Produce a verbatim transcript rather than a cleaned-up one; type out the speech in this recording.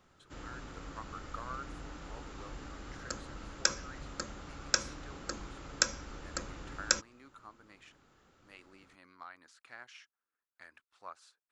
to learn the proper guard for all the well-known tricks and forgeries, it is still possible that an entirely new combination may leave him minus cash and plus